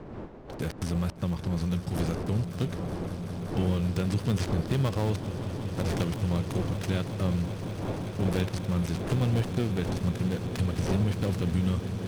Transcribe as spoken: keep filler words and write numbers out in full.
Der diese Meister macht immer so einen Improvisationsstück und dann sucht man sich ein Thema raus, das ist glaube ich nochmal grob erklärt, ähm, um welches man sich kümmern möchte, welches man thematisieren möchte auf der Bühne